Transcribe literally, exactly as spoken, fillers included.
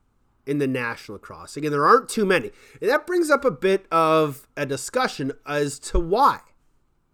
in the National Lacrosse. Again, there aren't too many. And that brings up a bit of a discussion as to why.